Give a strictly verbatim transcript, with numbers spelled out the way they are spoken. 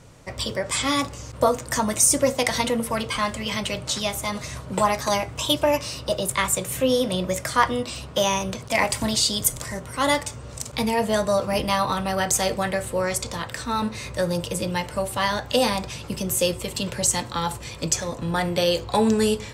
A paper pad. Both come with super thick one hundred forty pound three hundred G S M watercolor paper. It is acid free, made with cotton, and there are twenty sheets per product. And they're available right now on my website, wonder forest dot com. The link is in my profile, and you can save fifteen percent off until Monday only.